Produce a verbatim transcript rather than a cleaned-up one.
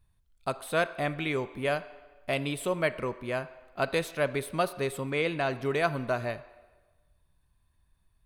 ਅਕਸਰ amblyopia, anisometropia ਅਤੇ strabismus ਦੇ ਸੁਮੇਲ ਨਾਲ ਜੁੜਿਆ ਹੁੰਦਾ ਹੈ।